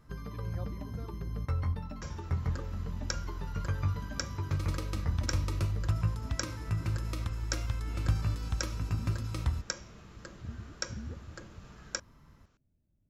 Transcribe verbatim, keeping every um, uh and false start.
Did he help you with them?